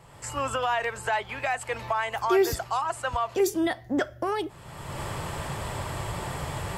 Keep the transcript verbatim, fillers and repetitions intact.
slews of items that you guys can find on there's, this awesome up. There's no the only.